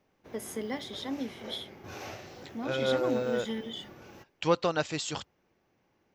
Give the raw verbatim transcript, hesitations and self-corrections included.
Bah, celle-là, j'ai jamais vu. Non, j'ai jamais en- Euh, je- je- Toi, t'en as fait sur